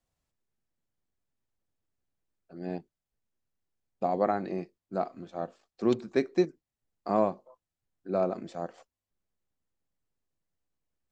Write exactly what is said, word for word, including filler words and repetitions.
تمام. ده عبارة عن ايه؟ لا مش عارف. ترو ديتكتيف. اه. لا لا مش عارف.